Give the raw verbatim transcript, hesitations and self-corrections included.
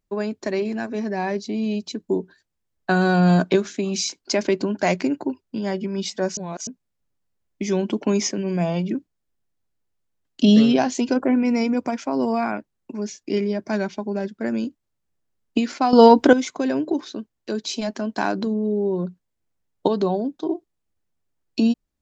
Eu entrei, na verdade, e, tipo, ah, eu fiz, tinha feito um técnico em administração junto com o ensino médio. E Sim. assim que eu terminei, meu pai falou, ah, você- ele ia pagar a faculdade pra mim. E falou pra eu escolher um curso. Eu tinha tentado odonto